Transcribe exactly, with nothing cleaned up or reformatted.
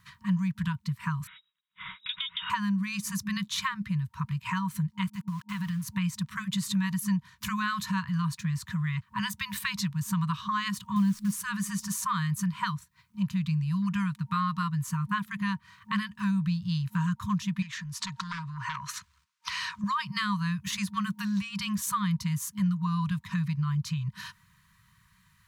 and reproductive health. Helen Rees has been a champion of public health and ethical, evidence-based approaches to medicine throughout her illustrious career and has been feted with some of the highest honours for services to science and health, including the Order of the Baobab in South Africa and an O B E for her contributions to global health. Right now, though, she's one of the leading scientists in the world of COVID nineteen.